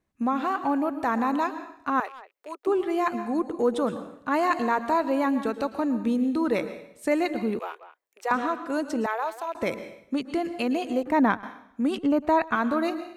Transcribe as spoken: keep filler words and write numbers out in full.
ᱢᱟᱦᱟᱚᱱᱚᱨ ᱛᱟᱱᱟᱞᱟ ᱟᱨ ᱯᱩᱛᱩᱞ ᱨᱮᱭᱟᱜ ᱜᱩᱴ ᱳᱡᱳᱱ ᱟᱭᱟᱜ ᱞᱟᱛᱟᱨ ᱨᱮᱭᱟᱝ ᱡᱚᱛᱚᱠᱷᱚᱱ ᱵᱤᱱᱫᱩ ᱨᱮ ᱥᱮᱞᱮᱫ ᱦᱩᱭᱩᱜᱼᱟ, ᱡᱟᱦᱟᱸ ᱠᱟᱹᱪ ᱞᱟᱲᱟᱣ ᱥᱟᱣᱛᱮ ᱢᱤᱫᱴᱟᱝ ᱮᱱᱮᱪ ᱞᱮᱠᱟᱱᱟᱜ ᱢᱤᱫ ᱞᱮᱛᱟᱲ ᱟᱸᱫᱳᱲ ᱮ